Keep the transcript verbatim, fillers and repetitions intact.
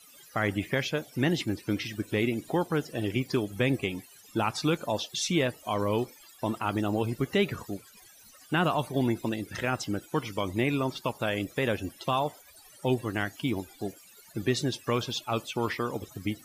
waar je diverse managementfuncties bekleedde in corporate en retail banking, laatstelijk als C F R O van A B N AMRO Hypothekengroep. Na de afronding van de integratie met Fortis Bank Nederland stapte hij in tweeduizend twaalf over naar Kion Groep, een business process outsourcer op het gebied